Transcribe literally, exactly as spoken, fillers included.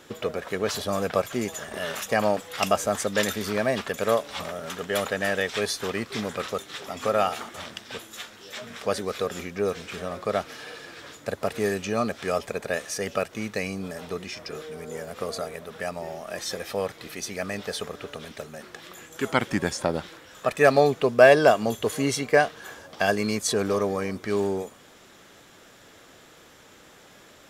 Perché queste sono le partite, eh, stiamo abbastanza bene fisicamente, però eh, dobbiamo tenere questo ritmo per ancora quasi quattordici giorni, ci sono ancora tre partite del girone più altre tre, sei partite in dodici giorni, quindi è una cosa che dobbiamo essere forti fisicamente e soprattutto mentalmente. Che partita è stata? Partita molto bella, molto fisica, all'inizio il loro in più